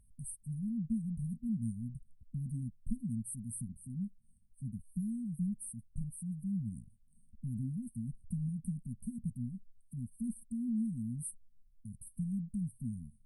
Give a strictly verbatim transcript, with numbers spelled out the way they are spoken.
A strong bid had been made by the opponents of the section for the fair votes of Pennsylvania, by the offer to mark out the capital for fifteen years at Philadelphia.